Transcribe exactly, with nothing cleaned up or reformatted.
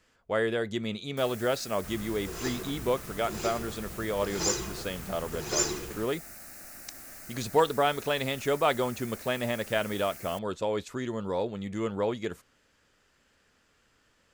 While you're there, give me an email address, and I'll give you a free ebook, Forgotten Founders, and a free audiobook of the same title, read by yours truly. You can support the Brion McClanahan Show by going to McClanahan Academy dot com, where it's always free to enroll. When you do enroll, you get a